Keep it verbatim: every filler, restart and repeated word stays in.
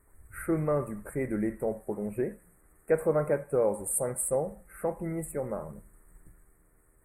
Chemin du Pré de l'Étang Prolongé, quatre-vingt-quatorze, cinq cents Champigny-sur-Marne.